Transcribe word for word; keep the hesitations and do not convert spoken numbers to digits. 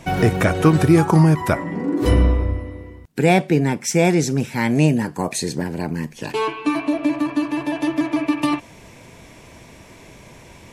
εκατόν τρία κόμμα επτά. Πρέπει να ξέρεις μηχανή να κόψεις μαύρα μάτια.